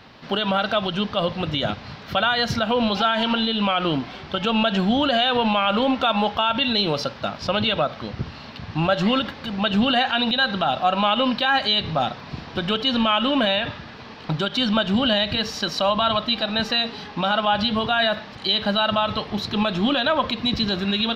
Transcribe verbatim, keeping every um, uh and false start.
पूरे महर का वजूब का हुक्म दिया। फ़ला यसलहु मुज़ाहिमन लिल मालूम, तो जो मजहूल है वो मालूम का मुकाबिल नहीं हो सकता। समझिए बात को, मजहूल मजहूल है अनगिनत बार और मालूम क्या है, एक बार। तो जो चीज़ मालूम है, जो चीज़ मजहूल है कि सौ बार वती करने से महर वाजिब होगा या एक हज़ार बार, तो उसके मजहूल है ना वो कितनी चीज़ें ज़िंदगी में